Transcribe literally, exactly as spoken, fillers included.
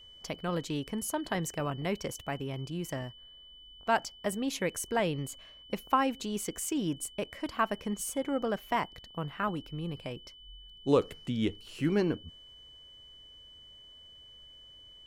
Technology can sometimes go unnoticed by the end user. But, as Misha explains, if five G succeeds, it could have a considerable effect on how we communicate. Look, the human